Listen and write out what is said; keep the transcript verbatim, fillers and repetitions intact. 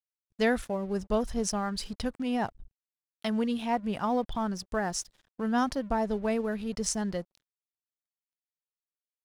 Therefore with both his arms he took me up, and when he had me all upon his breast, remounted by the way where he descended,